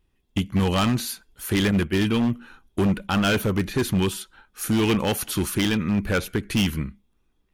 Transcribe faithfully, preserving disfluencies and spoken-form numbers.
Ignoranz, fehlende Bildung und Analphabetismus führen oft zu fehlenden Perspektiven.